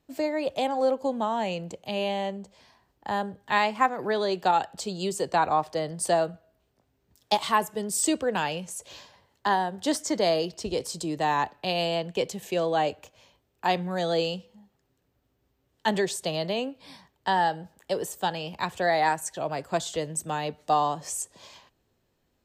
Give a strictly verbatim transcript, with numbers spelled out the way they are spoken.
very analytical mind, and um, I haven't really got to use it that often. So it has been super nice um, just today to get to do that and get to feel like I'm really understanding. Um, it was funny. After I asked all my questions, my boss